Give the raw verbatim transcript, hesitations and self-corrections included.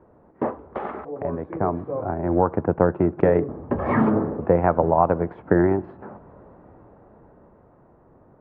and they come uh, and work at the thirteenth Gate. They have a lot of experience.